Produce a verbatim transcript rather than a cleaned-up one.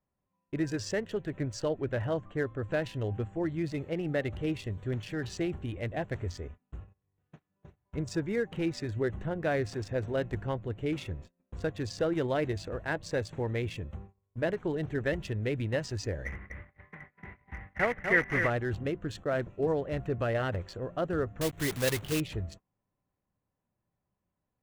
It is essential to consult with a healthcare professional before using any medication to ensure safety and efficacy. In severe cases where tungiasis has led to complications, such as cellulitis or abscess formation, medical intervention may be necessary. Healthcare providers may prescribe oral antibiotics or other appropriate medications